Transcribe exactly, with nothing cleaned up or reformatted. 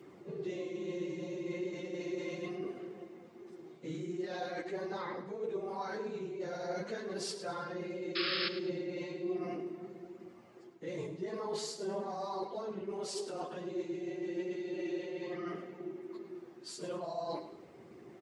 إياك نعبد وإياك نستعين اهدنا الصراط المستقيم صراط